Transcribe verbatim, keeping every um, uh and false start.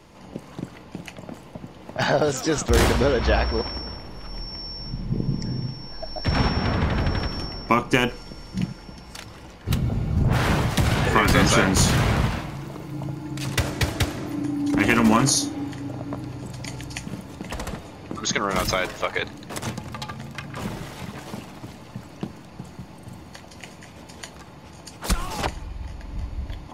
I was just worried about a jackal. Buck dead. Front entrance. I hit him once. I'm just gonna run outside. Fuck it.